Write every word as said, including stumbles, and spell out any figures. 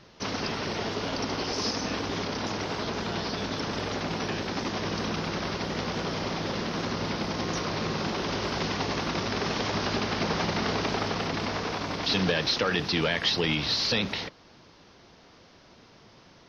Sinbad started to actually sink